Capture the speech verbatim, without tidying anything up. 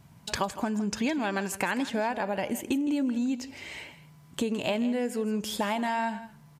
drauf konzentrieren, weil man es gar nicht hört, aber da ist in dem Lied gegen Ende so ein kleiner